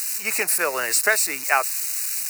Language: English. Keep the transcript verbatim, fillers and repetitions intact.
You can fill in, especially out